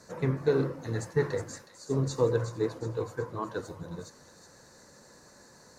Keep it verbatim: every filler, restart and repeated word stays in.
Chemical anesthetics soon saw the replacement of hypnotism in this case.